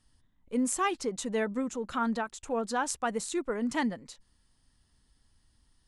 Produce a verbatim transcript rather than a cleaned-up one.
incited to their brutal conduct towards us by the superintendent.